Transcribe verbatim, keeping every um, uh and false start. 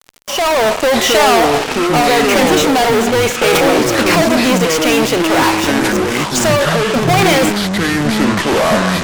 shell or a filled shell of a transition metal is very stable. It's because of these exchange interactions. So the point is,